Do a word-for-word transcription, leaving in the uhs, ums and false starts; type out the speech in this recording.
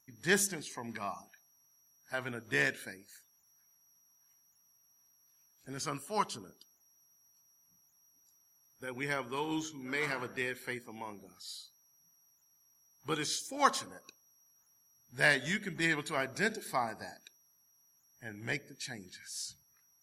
distance from God, having a dead faith. And it's unfortunate that we have those who may have a dead faith among us. But it's fortunate that you can be able to identify that and make the changes.